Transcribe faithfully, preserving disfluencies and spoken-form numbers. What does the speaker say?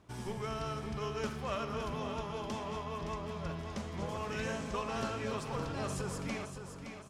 Jugando de farol, moreando labios por las esquinas.